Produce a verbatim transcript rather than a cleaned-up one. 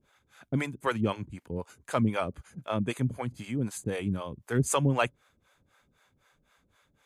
I mean, for the young people coming up, um, they can point to you and say, you know, there's someone like